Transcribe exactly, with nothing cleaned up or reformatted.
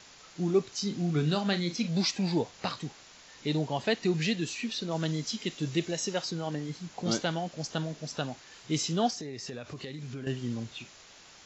où, l'opti où le nord magnétique bouge toujours, partout. Et donc en fait, t'es obligé de suivre ce nord magnétique et de te déplacer vers ce nord magnétique constamment, ouais. constamment, constamment. Et sinon, c'est, c'est l'apocalypse de la ville, donc tu...